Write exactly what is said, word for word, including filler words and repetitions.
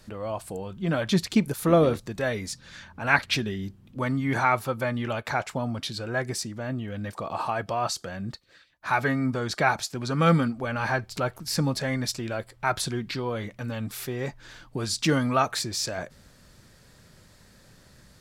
off, or you know, just to keep the flow of the days. And actually, when you have a venue like Catch One, which is a legacy venue, and they've got a high bar spend, having those gaps, there was a moment when I had like simultaneously like absolute joy and then fear, was during Lux's set.